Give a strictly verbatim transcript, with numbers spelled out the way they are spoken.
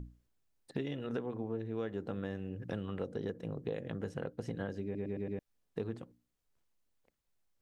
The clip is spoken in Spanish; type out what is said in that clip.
Sí, no te preocupes, igual yo también en un rato ya tengo que empezar a cocinar, así que que- que- que- te escucho.